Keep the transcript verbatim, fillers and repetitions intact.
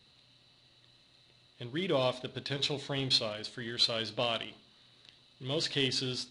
and read off the potential frame size for your size body. In most cases,